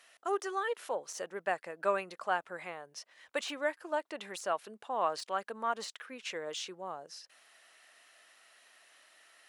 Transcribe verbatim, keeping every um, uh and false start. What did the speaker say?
"Oh, delightful," said Rebecca, going to clap her hands, but she recollected herself and paused like a modest creature as she was.